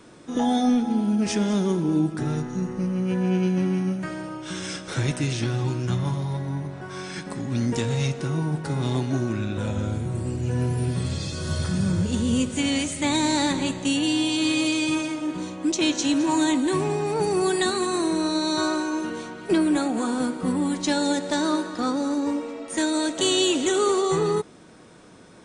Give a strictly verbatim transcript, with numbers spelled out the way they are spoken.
Mong rau cần hai tay rau nó cuốn dây tàu có một lần cội từ sai tiếng chỉ chỉ mùa nu nó nu nó qua cô cho tàu có